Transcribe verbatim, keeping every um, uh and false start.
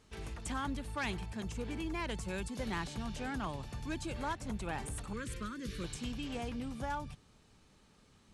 Tom DeFrank, contributing editor to the National Journal. Richard Lottendress, correspondent for T V A Nouvelle.